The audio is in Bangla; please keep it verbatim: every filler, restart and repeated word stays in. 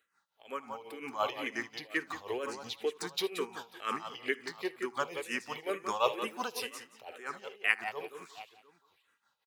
আমার নতুন বাড়ি ইলেকট্রিকের ঘরোয়া জিনিসপত্রের জন্য আমি ইলেকট্রিকের দোকানে যে পরিমাণ দরাদরি করেছি তাতে আমি একদম খুশি।